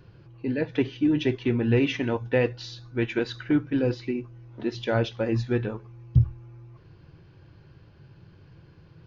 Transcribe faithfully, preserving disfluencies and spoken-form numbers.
He left a huge accumulation of debts which were scrupulously discharged by his widow.